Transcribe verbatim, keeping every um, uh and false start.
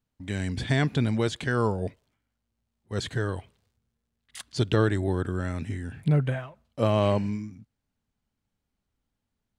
games. Hampton and West Carroll. West Carroll. It's a dirty word around here. No doubt. Um,